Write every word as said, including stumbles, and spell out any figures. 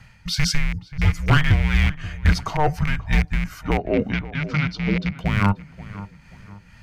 See, see, with Raiden Lee is confident in, in, uh, oh, in Infinite's multiplayer